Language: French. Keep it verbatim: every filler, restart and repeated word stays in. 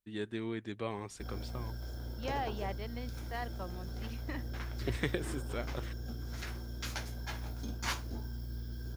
Il y a des hauts et des bas, hein, c'est comme ça, hein. Yeah, il y a des linges sales, comme on dit. C'est ça.